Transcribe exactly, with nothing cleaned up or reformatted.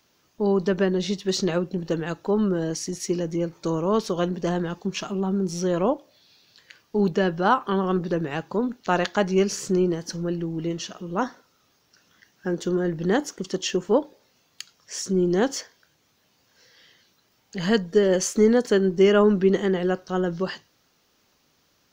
ودابا انا جيت باش نعاود نبدا معكم السلسله ديال الدروس، وغنبداها معكم ان شاء الله من الزيرو. ودابا انا غنبدا معكم الطريقه ديال السنينات هما الاولين ان شاء الله. هانتوما البنات كيف تتشوفوا السنينات، هاد السنينات نديرهم بناء على طلب واحد